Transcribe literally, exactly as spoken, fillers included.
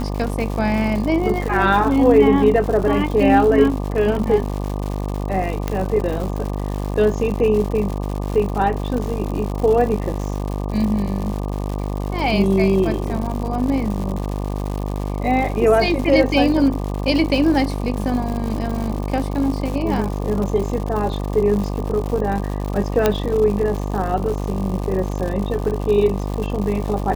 Acho que eu sei qual é. No carro, ele vira pra Branquela e canta, e, é, canta e dança. Então, assim, tem, tem, tem partes icônicas. Uhum. É, esse e... aí pode ser uma boa mesmo. É, e eu acho que ele tem no, ele tem no Netflix, eu não, eu não, que eu acho que eu não cheguei a. Eu não sei se tá, acho que teríamos que procurar. Mas o que eu acho engraçado, assim, interessante, é porque eles puxam bem aquela parte